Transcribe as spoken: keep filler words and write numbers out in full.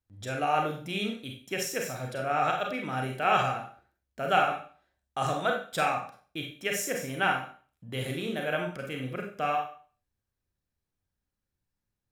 जलालुद्दीन् इत्यस्य सहचराः अपि मारिताः, तदा अहमद् चाप् इत्यस्य सेना देहलीनगरं प्रति निवृत्ता।